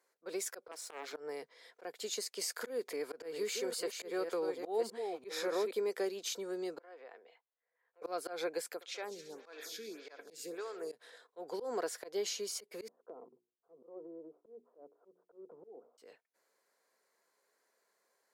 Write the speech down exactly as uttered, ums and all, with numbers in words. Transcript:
близко посаженные, практически скрытые, выдающимся вперед лбом и широкими коричневыми бровями. Глаза же госковчанина большие, ярко-зеленые, углом расходящиеся к вискам, а брови и ресницы отсутствуют вовсе.